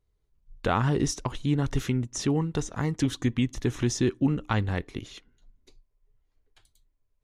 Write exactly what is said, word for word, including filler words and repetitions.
Daher ist auch je nach Definition das Einzugsgebiet der Flüsse uneinheitlich.